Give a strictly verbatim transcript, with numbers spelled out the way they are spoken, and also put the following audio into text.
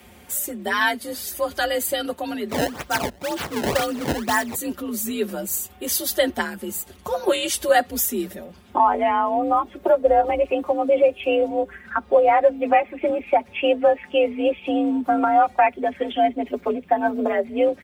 cidades, fortalecendo a comunidade para a construção de cidades inclusivas e sustentáveis. Como isto é possível? Olha, o nosso programa ele tem como objetivo apoiar as diversas iniciativas que existem na maior parte das regiões metropolitanas do Brasil,